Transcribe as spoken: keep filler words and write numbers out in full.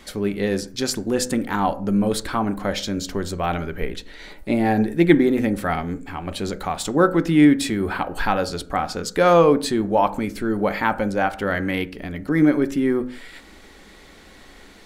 Really is just listing out the most common questions towards the bottom of the page. And they can be anything from how much does it cost to work with you, to how, how does this process go, to walk me through what happens after I make an agreement with you.